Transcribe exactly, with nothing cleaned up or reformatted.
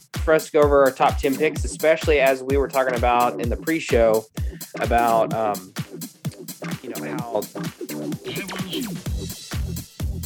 for us to go over our top ten picks, especially as we were talking about in the pre-show about, um, you know, how